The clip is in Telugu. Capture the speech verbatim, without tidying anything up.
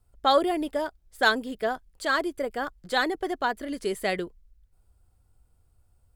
పౌరాణిక, సాంఘిక, చారిత్రక, జానపద పాత్రలు చేశాడు.